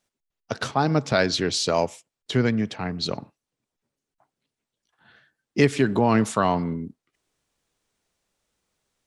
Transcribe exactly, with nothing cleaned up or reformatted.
acclimatize yourself to the new time zone. If you're going from